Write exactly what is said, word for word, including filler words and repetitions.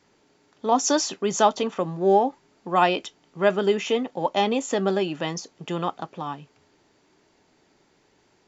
Losses resulting from war, riot, revolution or any similar events do not apply.